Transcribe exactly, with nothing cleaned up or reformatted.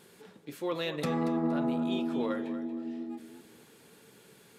before landing on the E chord.